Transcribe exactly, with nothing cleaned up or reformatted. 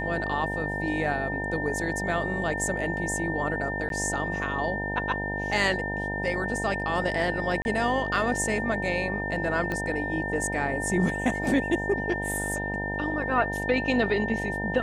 one off of the um, the Wizards Mountain. Like some N P C wandered up there somehow, and they were just like on the end. I'm like, you know, I'm gonna save my game, and then I'm just gonna yeet this guy and see what happens. Oh my god! Speaking of N P Cs, the